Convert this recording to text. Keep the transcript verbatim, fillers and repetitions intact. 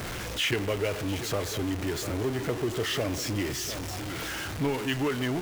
чем богатому в Царство Небесное. Вроде какой-то шанс есть. Но игольный